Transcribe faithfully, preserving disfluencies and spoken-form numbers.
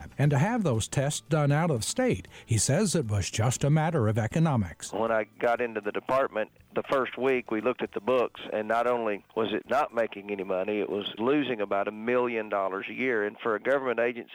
and to have those tests done out of state. He says it was just a matter of economics. When I got into the department, the first week we looked at the books, and not only was it not making any money, it was losing about a million dollars a year. And for a government agency